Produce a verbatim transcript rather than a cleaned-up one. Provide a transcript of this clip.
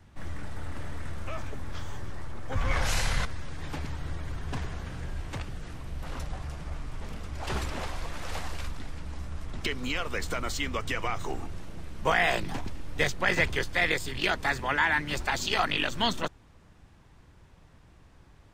¿Qué mierda están haciendo aquí abajo? Bueno, después de que ustedes idiotas volaran mi estación y los monstruos